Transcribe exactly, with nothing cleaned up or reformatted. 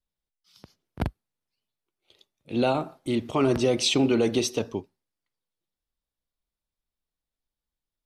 Là, il prend la direction de la Gestapo.